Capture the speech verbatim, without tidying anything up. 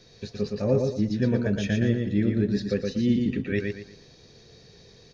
Общество стало свидетелем окончания периода деспотии и репрессий.